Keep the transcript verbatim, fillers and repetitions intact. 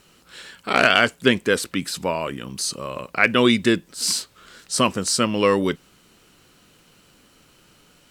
I, I think that speaks volumes. Uh, I know he did s- something similar with